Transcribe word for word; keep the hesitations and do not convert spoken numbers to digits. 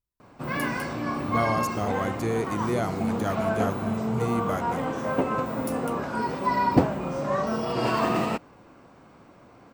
Báwa Star jẹ́ ilé àwọn jagunjagun ní Ìbàdàn.